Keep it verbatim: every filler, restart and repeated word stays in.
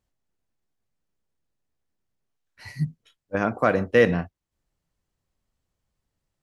Dejan cuarentena.